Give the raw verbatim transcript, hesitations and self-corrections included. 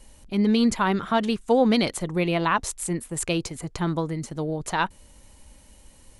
In the meantime, hardly four minutes had really elapsed since the skaters had tumbled into the water.